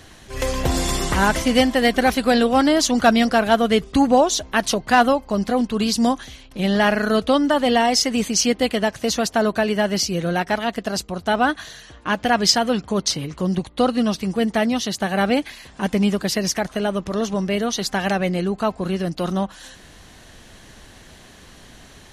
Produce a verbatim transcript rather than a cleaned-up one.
Accidente de tráfico en Lugones. Un camión cargado de tubos ha chocado contra un turismo en la rotonda de la A ese diecisiete que da acceso a esta localidad de Siero. La carga que transportaba ha atravesado el coche. El conductor de unos cincuenta años está grave, ha tenido que ser excarcelado por los bomberos. Está grave en el U C A, ocurrido en torno